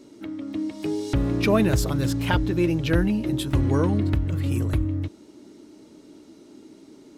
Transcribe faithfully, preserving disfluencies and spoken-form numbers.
Join us on this captivating journey into the world of healing.